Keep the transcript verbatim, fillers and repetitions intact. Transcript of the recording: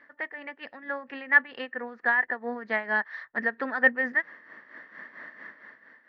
होता है कहीं न कहीं उन लोगों के लिए ना भी एक रोज़गार का वो हो जाएगा। मतलब तुम अगर बिज़नेस